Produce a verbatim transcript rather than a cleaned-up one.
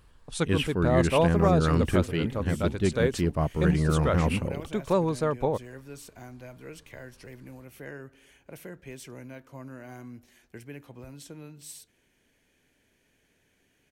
Subsequently passed authorizing the President of the United States in his discretion to close our port. And uh, there is cars driving at a fair at a fair pace around that corner. Um, there's been a couple of incidents.